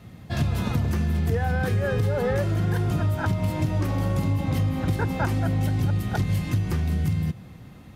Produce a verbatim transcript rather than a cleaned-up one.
Yeah, yeah, go ahead.